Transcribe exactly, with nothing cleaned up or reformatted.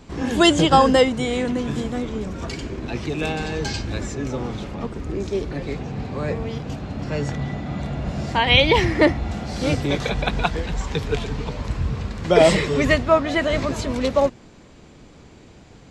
Vous pouvez dire, hein, on a eu des, on a eu des dingueries. Hein. À quel âge? À seize ans, je crois. Ok. Ok. okay. Ouais. Oui. treize. Pareil. Ok. C'était pas gênant. Bah, vous n'êtes pas obligé de répondre si vous voulez pas.